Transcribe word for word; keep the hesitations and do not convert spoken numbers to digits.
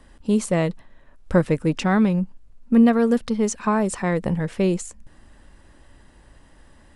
He said, "Perfectly charming," but never lifted his eyes higher than her face.